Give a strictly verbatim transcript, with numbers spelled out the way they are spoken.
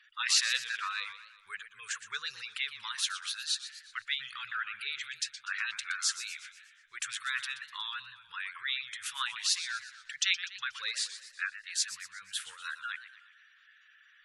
I said that I would most willingly give my services, but being under an engagement, I had to ask leave, which was granted on my agreeing to find a singer to take my place at the assembly rooms for that night.